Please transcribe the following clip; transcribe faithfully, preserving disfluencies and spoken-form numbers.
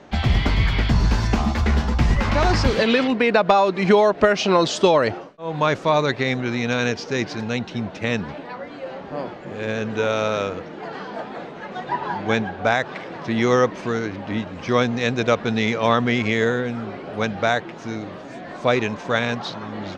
Tell us a little bit about your personal story. Oh, my father came to the United States in nineteen ten. Oh. And uh, went back to Europe for, he joined, ended up in the army here and went back to fight in France. And